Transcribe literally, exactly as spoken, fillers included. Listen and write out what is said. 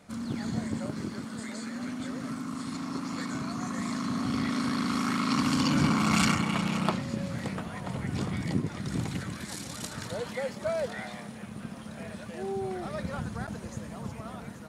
Good, good, good.